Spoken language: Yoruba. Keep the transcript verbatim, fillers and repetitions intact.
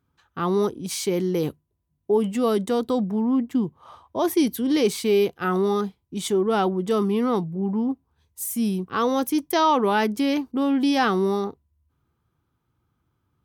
àwọn ìṣẹ̀lẹ̀ ojú ọjọ́ tó burú jù. Ó sì tún lè ṣe àwọn ìṣòro àwùjọ mìíràn burú sí i. Àwọn títẹ̀ ọrọ̀ ajé lórí àwọn